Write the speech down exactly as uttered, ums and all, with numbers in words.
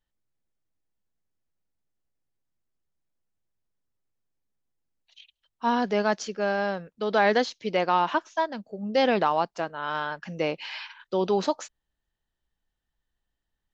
아, 내가 지금, 너도 알다시피 내가 학사는 공대를 나왔잖아. 근데 너도 석